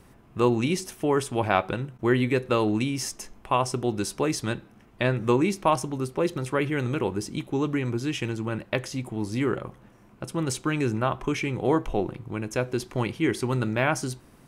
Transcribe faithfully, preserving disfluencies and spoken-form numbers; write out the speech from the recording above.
the least force will happen where you get the least possible displacement. And the least possible displacement is right here in the middle. This equilibrium position is when x equals zero. That's when the spring is not pushing or pulling, when it's at this point here. So when the mass is